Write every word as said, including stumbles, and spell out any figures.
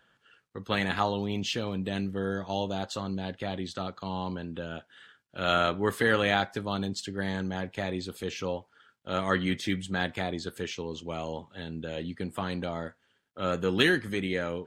we're playing a Halloween show in Denver. All that's on mad caddies dot com, and uh, uh, we're fairly active on Instagram, Mad Caddies Official. Uh, our YouTube's Mad Caddies Official as well, and uh, you can find our uh, the lyric video